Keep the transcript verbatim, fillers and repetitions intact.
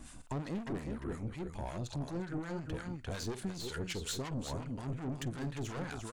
On entering the room, he paused and glared around him, as if in search of someone on whom to vent his wrath.